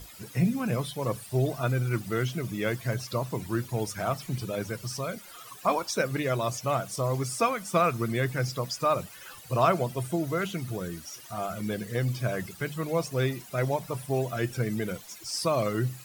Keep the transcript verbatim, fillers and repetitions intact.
Does anyone else want a full unedited version of the OK Stop of RuPaul's House from today's episode? I watched that video last night, so I was so excited when the OK Stop started. But I want the full version, please. Uh, and then M tagged Benjamin Wesley, they want the full eighteen minutes. So